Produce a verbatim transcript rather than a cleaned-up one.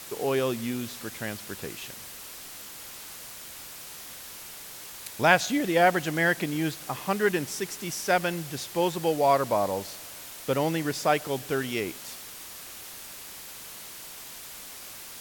the oil used for transportation. Last year, the average American used one hundred sixty-seven disposable water bottles, but only recycled thirty-eight.